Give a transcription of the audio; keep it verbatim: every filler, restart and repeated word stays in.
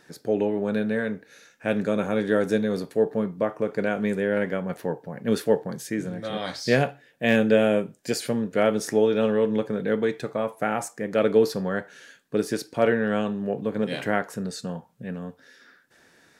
Just pulled over, went in there, and hadn't gone one hundred yards in. There was a four-point buck looking at me there, and I got my four-point. It was four-point season, actually. Nice. Yeah, and uh, just from driving slowly down the road and looking at everybody took off fast. I got to go somewhere, but it's just puttering around, looking at yeah. the tracks in the snow, you know.